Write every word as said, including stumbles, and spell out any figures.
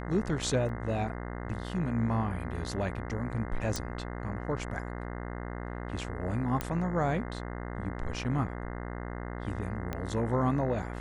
Luther said that the human mind is like a drunken peasant on horseback. He's rolling off on the right, you push him up. He then rolls over on the left.